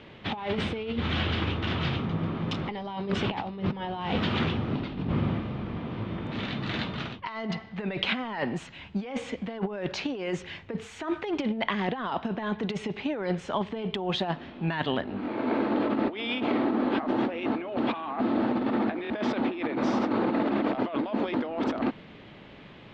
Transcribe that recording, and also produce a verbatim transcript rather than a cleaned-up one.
privacy and allow me to get on with my life. And the McCanns, yes, there were tears, but something didn't add up about the disappearance of their daughter, Madeline. We have played no part in the disappearance of our lovely daughter.